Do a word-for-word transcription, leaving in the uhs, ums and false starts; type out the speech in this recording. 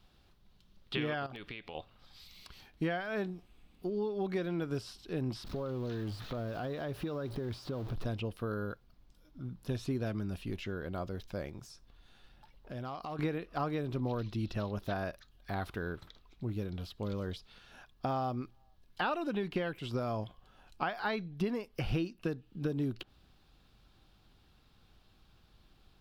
do yeah. it with new people. Yeah, and we'll, we'll get into this in spoilers, but I, I feel like there's still potential for to see them in the future and other things. And I'll, I'll get it. I'll get into more detail with that after we get into spoilers. Um, out of the new characters, though, I, I didn't hate the the new.